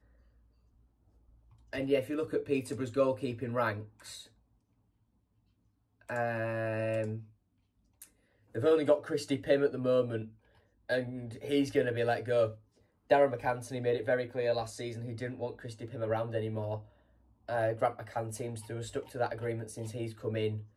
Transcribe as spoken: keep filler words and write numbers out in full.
And yeah, if you look at Peterborough's goalkeeping ranks, um, they've only got Christy Pym at the moment, and he's going to be let go. Darren McAntony made it very clear last season he didn't want Christy Pym around anymore. Uh, Grant McCann seems to have stuck to that agreement since he's come in.